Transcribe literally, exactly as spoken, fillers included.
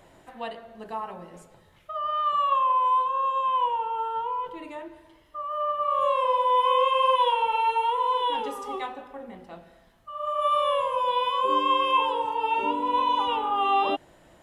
what legato is. Do it again. Now just take out the portamento.